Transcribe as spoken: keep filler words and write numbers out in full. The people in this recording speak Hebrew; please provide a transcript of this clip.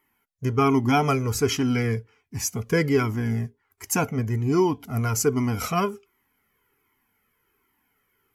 דיברנו גם על נושא של אסטרטגיה וקצת מדיניות, הנעשה במרחב.